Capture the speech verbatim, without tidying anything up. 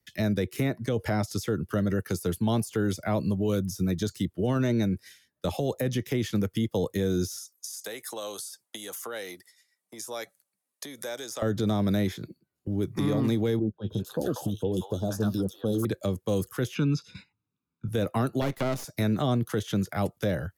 and they can't go past a certain perimeter because there's monsters out in the woods, and they just keep warning. And the whole education of the people is stay close, be afraid. He's like, dude, that is our denomination. With the mm. only way we can control people is to have them be afraid of both Christians that aren't like us and non-Christians out there.